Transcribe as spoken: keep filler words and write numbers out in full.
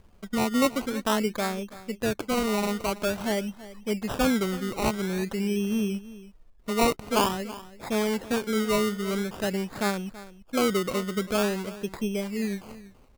A magnificent bodyguard, with their crowns at their head, were descending the Avenue de Neuilly. A white flag, showing faintly rosy in the setting sun, floated over the dome of the Quai Rouge.